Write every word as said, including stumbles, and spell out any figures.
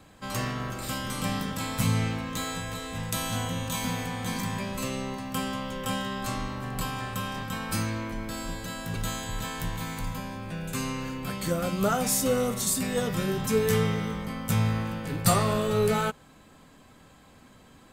Got myself just the other day, and all I